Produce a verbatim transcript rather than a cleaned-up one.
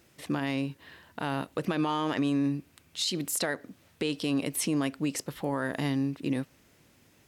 With my, uh, with my mom, I mean, she would start baking, it seemed like weeks before, and, you know,